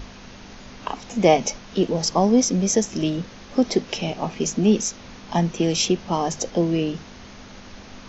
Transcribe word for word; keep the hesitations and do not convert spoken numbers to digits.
After that, it was always Missus Lee who took care of his needs until she passed away.